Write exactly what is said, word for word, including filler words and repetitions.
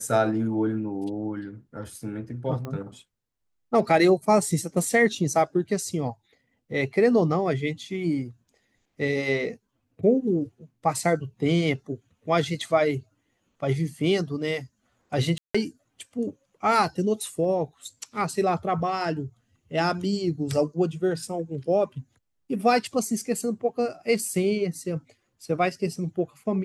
ali o olho no olho. Acho isso muito Aham. importante. Não, cara, eu falo assim, você tá certinho, sabe? Porque assim, ó, é, querendo ou não, a gente, é, com o passar do tempo, com a gente vai, vai vivendo, né? A gente vai, tipo, ah, tendo outros focos, ah, sei lá, trabalho, é amigos, alguma diversão, algum hobby, e vai, tipo assim, esquecendo um pouco a essência, você vai esquecendo um pouco a família.